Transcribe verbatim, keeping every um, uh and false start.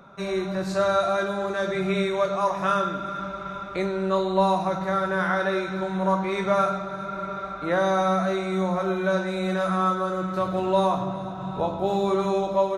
تساءلون به والأرحام إن الله كان عليكم رقيبا يا أيها الذين آمنوا اتقوا الله وقولوا قولا